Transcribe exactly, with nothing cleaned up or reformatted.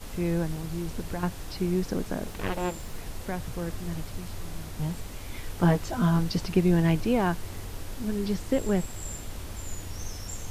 through, and we'll use the breath too, so it's a breath work meditation like this. But um, just to give you an idea, I'm going to just sit with